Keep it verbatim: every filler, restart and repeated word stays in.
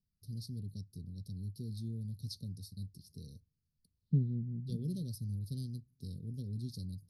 楽しめるかっていうのが多分余計重要な価値観としてなってきて、うんうんうん、じゃあ俺らがその大人になって俺らがおじいちゃんになって